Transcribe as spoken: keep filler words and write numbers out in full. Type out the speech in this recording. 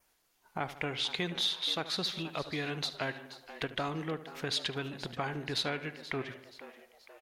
After Skin's successful appearance at the Download Festival, the band decided to re-